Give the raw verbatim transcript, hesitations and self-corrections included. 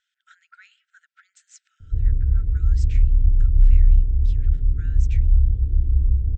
On the grave of the prince's father grew a rose tree, a very beautiful rose tree.